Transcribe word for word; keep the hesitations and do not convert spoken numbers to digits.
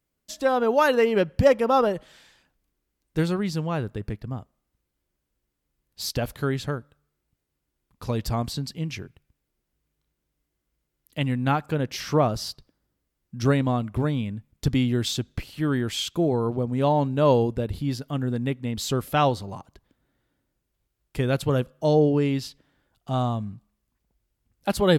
him, and why did they even pick him up? And there's a reason why that they picked him up. Steph Curry's hurt. Klay Thompson's injured. And you're not going to trust Draymond Green to be your superior scorer when we all know that he's under the nickname Sir Fouls a lot. Okay, that's what I've always um, that's what I've